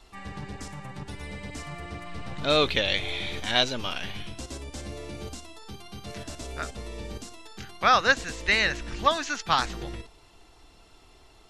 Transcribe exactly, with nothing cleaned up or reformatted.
Okay, as am I. Uh, well, this is staying as close as possible.